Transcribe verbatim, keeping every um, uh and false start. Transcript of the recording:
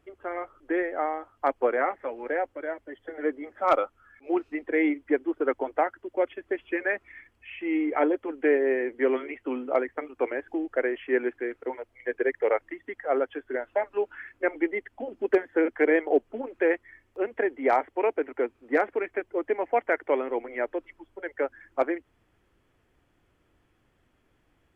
de a apărea sau reapărea pe scenele din țară. Mulți dintre ei pierduseră contactul cu aceste scene și alături de violonistul Alexandru Tomescu, care și el este împreună cu mine director artistic al acestui ansamblu, ne-am gândit cum putem să creăm o punte între diaspora, pentru că diaspora este o temă foarte actuală în România. Tot timpul spunem că avem